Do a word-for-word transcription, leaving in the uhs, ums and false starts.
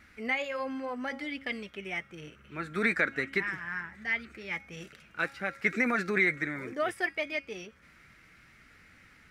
नहीं, वो मजदूरी करने के लिए आते हैं। मजदूरी करते हैं? कितनी? हाँ, दाढ़ी पे आते हैं। अच्छा, कितनी मजदूरी एक दिन में मिलती है? दो सौ रुपये देते हैं।